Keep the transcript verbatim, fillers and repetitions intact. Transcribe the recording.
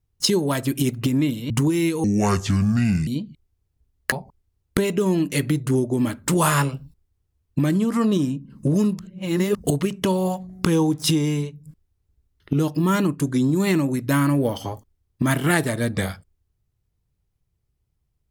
ci owaco itgi ni dwe owaco ni pe dong ebi dwogo matwal manyuto ni wun bene obito pe oce. Lok man otugi nyweno wi dano woko marac adada.